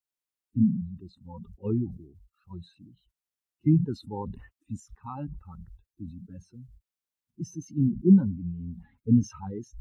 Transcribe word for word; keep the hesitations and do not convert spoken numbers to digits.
Finden Sie das Wort Euro scheußlich? Klingt das Wort Fiskalpakt für Sie besser? Ist es Ihnen unangenehm, wenn es heißt,